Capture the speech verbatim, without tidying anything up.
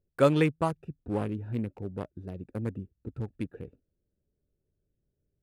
ꯀꯪꯂꯩꯄꯥꯛꯀꯤ ꯄꯨꯋꯥꯔꯤ ꯍꯥꯏꯅ ꯀꯧꯕ ꯂꯥꯏꯔꯤꯛ ꯑꯃꯗꯤ ꯄꯨꯊꯣꯛꯄꯤꯈ꯭ꯔꯦ꯫